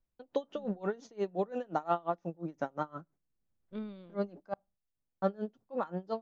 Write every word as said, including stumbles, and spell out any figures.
또 좀 모르시 모르는 나라가 중국이잖아. 음. 그러니까 나는 쪼끔 안정